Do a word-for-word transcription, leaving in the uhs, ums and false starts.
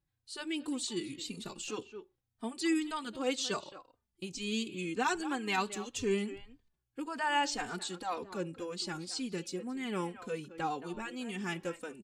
生命故事与性少数、同志运动的推手，以及与拉子们聊族群。如果大家想要知道更多详细的节目内容，可以到维巴妮女孩的粉